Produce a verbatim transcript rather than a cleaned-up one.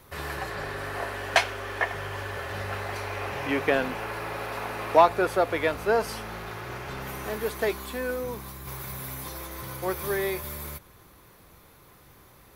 You can lock this up against this and just take two or three